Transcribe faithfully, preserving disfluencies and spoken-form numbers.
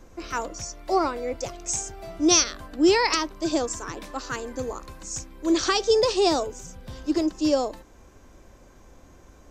your house or on your decks. Now, we are at the hillside behind the lots. When hiking the hills, you can feel